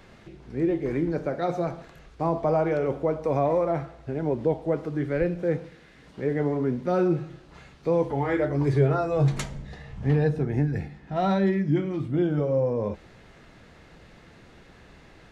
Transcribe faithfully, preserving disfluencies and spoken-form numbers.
Mire qué linda esta casa. Vamos para el área de los cuartos ahora. Tenemos dos cuartos diferentes. Mire qué monumental. Todo con aire acondicionado. Mire esto, mi gente. ¡Ay, Dios mío!